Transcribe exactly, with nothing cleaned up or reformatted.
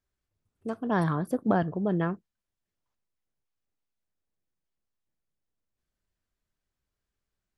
Nó có đòi hỏi sức bền của mình không?